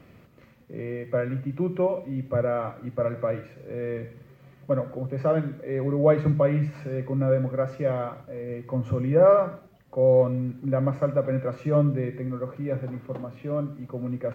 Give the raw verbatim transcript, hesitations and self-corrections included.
eh, para el instituto y para, y para el país. Eh, bueno, como ustedes saben, eh, Uruguay es un país eh, con una democracia eh, consolidada, con la más alta penetración de tecnologías de la información y comunicación